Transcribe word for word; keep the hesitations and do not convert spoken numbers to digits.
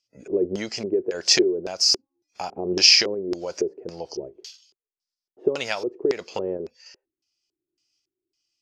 like you can get there too. And that's, I'm just showing you what this can look like. So anyhow, let's create a plan.